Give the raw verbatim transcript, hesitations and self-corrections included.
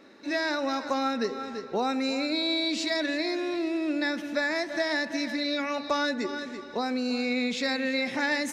إذا وقب ومن شر النفاثات في العقد ومن شر حاسد